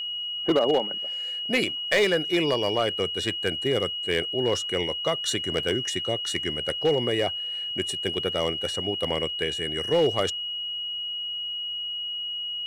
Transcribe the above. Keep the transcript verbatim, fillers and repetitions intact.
Hyvää huomenta. Niin, eilen illalla laitoitte sitten tiedotteen ulos kello kaksikymmentäyksi kaksikymmentäkolme ja nyt sitten kun tätä on tässä muutamaan otteeseen jo rouhaistu,